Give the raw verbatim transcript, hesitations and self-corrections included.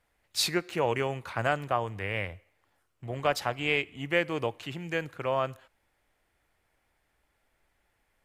지극히 어려운 가난 가운데 뭔가 자기의 입에도 넣기 힘든 그러한